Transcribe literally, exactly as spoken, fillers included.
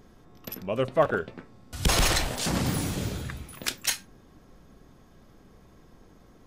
Motherfucker.